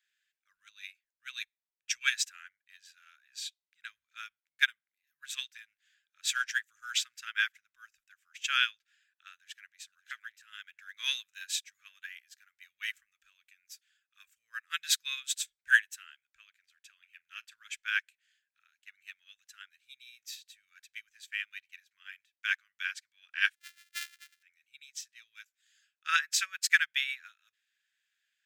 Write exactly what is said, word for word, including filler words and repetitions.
a really, really joyous time is, uh, is you know, uh, going to result in uh, surgery for her sometime after the birth of their first child. Uh, there's going to be some recovery time, and during all of this, Jrue Holiday is going to be away from the Pelicans uh, for an undisclosed period of time. The Pelicans are telling him not to rush back, uh, giving him all the time that he needs to uh, to be with his family, to get his mind back on basketball after everything that he needs to deal with. Uh, and so it's going to be uh,